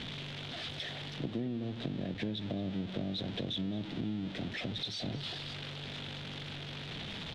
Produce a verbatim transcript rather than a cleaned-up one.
The green box and the address bar in the browser does not mean you can trust the site.